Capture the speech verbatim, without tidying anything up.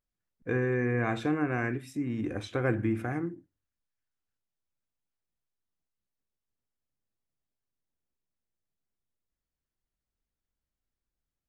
آه، عشان انا نفسي اشتغل بيه، فاهم.